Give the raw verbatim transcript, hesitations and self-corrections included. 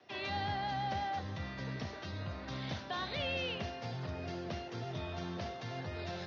Paris,